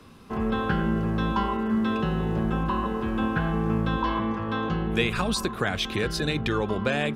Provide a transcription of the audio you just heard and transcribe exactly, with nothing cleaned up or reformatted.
They house the crash kits in a durable bag